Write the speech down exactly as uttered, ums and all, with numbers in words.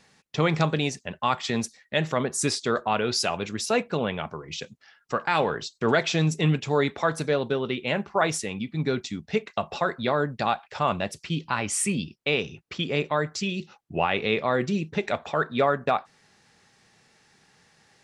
towing companies and auctions, and from its sister auto salvage recycling operation. For hours, directions, inventory, parts availability, and pricing, you can go to pick apart yard dot com. That's P I C A P A R T Y A R D, pick apart yard dot com.